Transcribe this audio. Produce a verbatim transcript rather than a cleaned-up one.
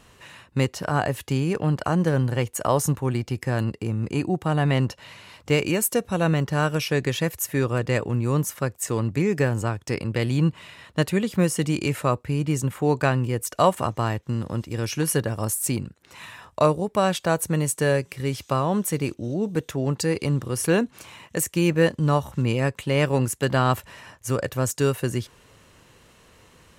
Mit AfD und anderen Rechtsaußenpolitikern im E U-Parlament. Der erste parlamentarische Geschäftsführer der Unionsfraktion Bilger sagte in Berlin, natürlich müsse die E V P diesen Vorgang jetzt aufarbeiten und ihre Schlüsse daraus ziehen. Europastaatsminister Kriechbaum, C D U, betonte in Brüssel, es gebe noch mehr Klärungsbedarf. So etwas dürfe sich